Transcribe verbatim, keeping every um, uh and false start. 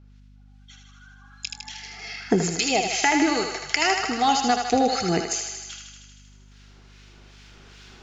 Сбер, салют, как можно пухнуть?